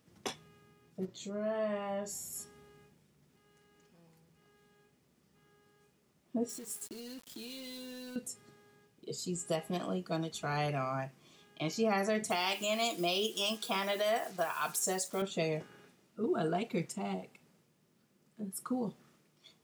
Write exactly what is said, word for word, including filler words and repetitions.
The dress. This is too cute. Yeah, she's definitely going to try it on. And she has her tag in it, made in Canada, the Obsessed Crocheter. Ooh, I like her tag. That's cool.